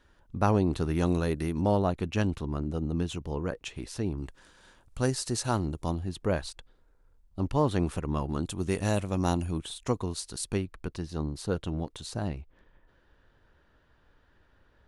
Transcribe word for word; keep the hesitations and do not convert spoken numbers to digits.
bowing to the young lady more like a gentleman than the miserable wretch he seemed, placed his hand upon his breast, and pausing for a moment with the air of a man who struggles to speak but is uncertain what to say,